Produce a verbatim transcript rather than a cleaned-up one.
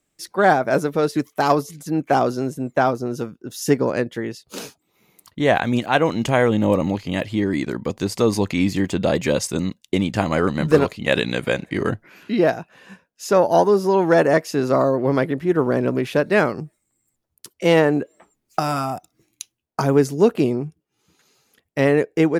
graph as opposed to thousands and thousands and thousands of, of sigil entries. Yeah, I mean, I don't entirely know what I'm looking at here either, but this does look easier to digest than any time I remember then, looking at it in Event Viewer. Yeah. So all those little red X's are when my computer randomly shut down. And uh, I was looking, and it, it